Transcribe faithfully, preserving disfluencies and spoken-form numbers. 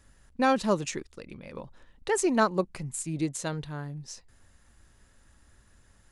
Now tell the truth, Lady Mabel. Does he not look conceited sometimes?